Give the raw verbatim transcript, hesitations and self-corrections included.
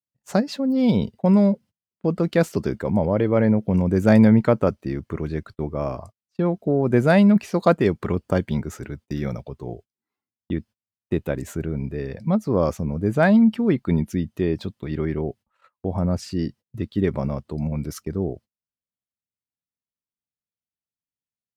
最初に、このポッドキャストというか、ま、我々のこのデザインの見方っていうプロジェクトが、一応こうデザインの基礎過程をプロトタイピングするっていうようなことを言ってたりするんで、まずはそのデザイン教育についてちょっと色々お話できればなと思うんですけど。